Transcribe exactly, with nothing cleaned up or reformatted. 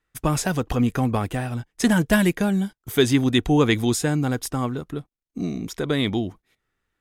Vous pensez à votre premier compte bancaire, là. Tu sais, dans le temps à l'école, là, vous faisiez vos dépôts avec vos scènes dans la petite enveloppe, là. Hum, c'était bien beau.